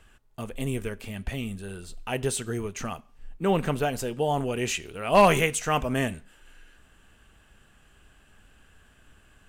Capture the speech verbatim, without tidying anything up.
of any of their campaigns is, I disagree with Trump. No one comes back and say, well, on what issue? They're like, oh, he hates Trump, I'm in.